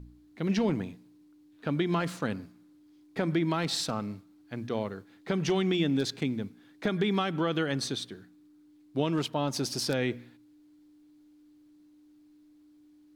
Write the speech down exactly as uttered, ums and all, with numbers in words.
Come and join me. Come be my friend. Come be my son and daughter. Come join me in this kingdom. Come be my brother and sister. One response is to say,